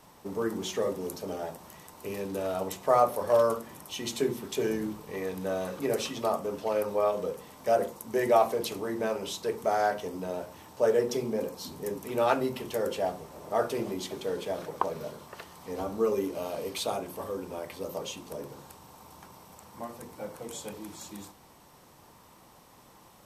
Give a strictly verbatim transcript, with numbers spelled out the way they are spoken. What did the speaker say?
Bree was struggling tonight, and uh, I was proud for her. She's two for two, and uh, you know, she's not been playing well, but got a big offensive rebound and a stick back, and uh, played eighteen minutes. And you know, I need Katera Chapel. Our team needs Katera Chapel to play better, and I'm really uh, excited for her tonight because I thought she played better. Martha, uh, Coach said he's, he's